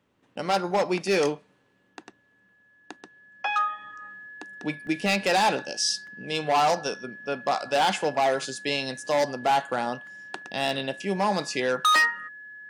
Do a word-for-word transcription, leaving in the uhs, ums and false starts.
No matter what we do, we, we can't get out of this. Meanwhile, the, the, the, the actual virus is being installed in the background, and in a few moments here,